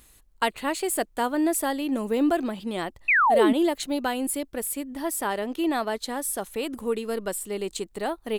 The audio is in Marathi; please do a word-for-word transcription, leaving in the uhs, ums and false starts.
अठराशे सत्तावन्न साली नोव्हेंबर महिन्यात राणी लक्ष्मीबाईंचे प्रसिद्ध सारंगी नावाच्या सफेद घोडीवर बसलेले चित्र